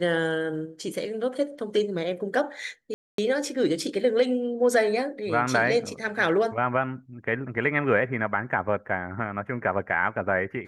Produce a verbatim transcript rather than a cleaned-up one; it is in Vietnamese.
uh, chị sẽ nốt hết thông tin mà em cung cấp. Tí nữa chị gửi cho chị cái đường link mua giày nhá, để vâng chị đấy lên chị tham khảo luôn. Vâng vâng, cái cái link em gửi ấy thì nó bán cả vợt cả nói chung cả vợt cả áo cả giày ấy chị.